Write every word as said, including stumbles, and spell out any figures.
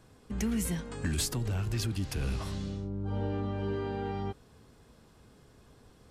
douze. Le standard des auditeurs.